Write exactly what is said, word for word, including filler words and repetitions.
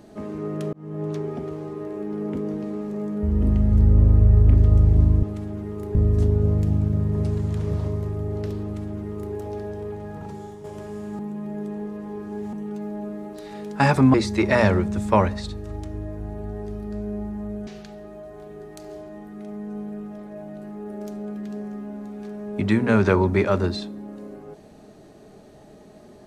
I have embraced the air of the forest. You do know there will be others.